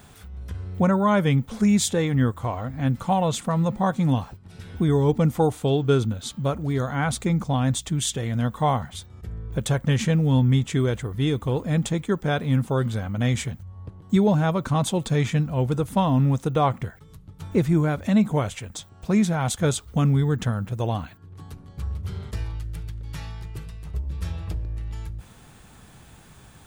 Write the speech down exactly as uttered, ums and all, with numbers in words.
When arriving, please stay in your car and call us from the parking lot. We are open for full business, but we are asking clients to stay in their cars. A technician will meet you at your vehicle and take your pet in for examination. You will have a consultation over the phone with the doctor. If you have any questions, please ask us when we return to the line.